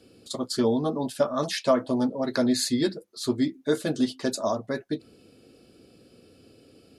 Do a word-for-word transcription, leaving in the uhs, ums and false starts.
Demonstrationen und Veranstaltungen organisiert sowie Öffentlichkeitsarbeit betreibt.